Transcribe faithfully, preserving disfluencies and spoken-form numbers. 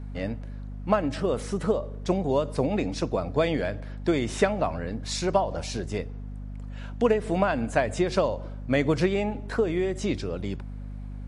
年，曼彻斯特中国总领事馆官员对香港人施暴的事件。布雷弗曼在接受美国之音特约记者李